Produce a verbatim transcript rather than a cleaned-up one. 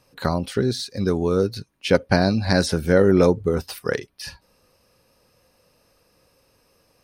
countries in the world, Japan has a very low birth rate.